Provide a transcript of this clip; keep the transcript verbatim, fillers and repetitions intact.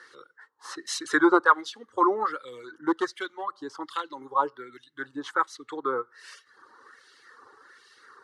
Ces deux interventions prolongent euh, le questionnement qui est central dans l'ouvrage de, de Olivier Schwartz autour de